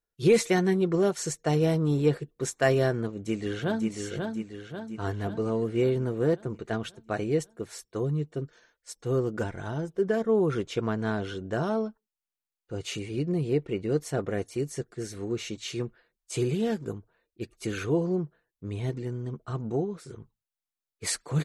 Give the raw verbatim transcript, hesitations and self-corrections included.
Если она не была в состоянии ехать постоянно в дилижансе, дилижан, дилижан, дилижан, она была уверена в этом, потому что поездка в Стонитон стоила гораздо дороже, чем она ожидала, то, очевидно, ей придется обратиться к извозчичьим телегам и к тяжелым медленным обозам. И сколько